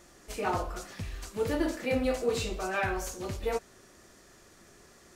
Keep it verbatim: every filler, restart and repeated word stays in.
Фиалка. Вот этот крем мне очень понравился. Вот прям